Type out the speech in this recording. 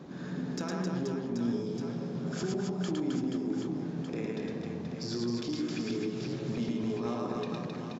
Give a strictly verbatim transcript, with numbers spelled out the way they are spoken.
tandio ni fufutu yutu e zuki fi bi muhammad